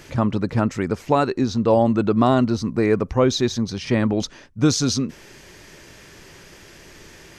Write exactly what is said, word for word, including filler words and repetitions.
come to the country. The flood isn't on, the demand isn't there, the processing's a shambles. This isn't